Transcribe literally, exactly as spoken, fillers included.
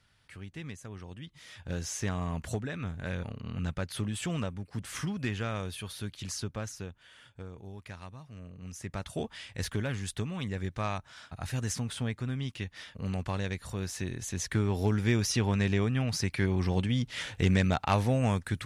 Mais ça aujourd'hui euh, c'est un problème, euh, on n'a pas de solution, on a beaucoup de flou déjà euh, sur ce qu'il se passe euh, au Haut-Karabakh, on, on ne sait pas trop. Est-ce que là justement il n'y avait pas à faire des sanctions économiques? On en parlait avec, c'est, c'est ce que relevait aussi René Léognan, c'est qu'aujourd'hui et même avant que tout